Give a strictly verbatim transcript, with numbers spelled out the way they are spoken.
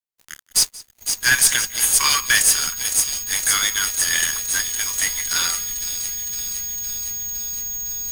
That's going to be far better than going up there and building um,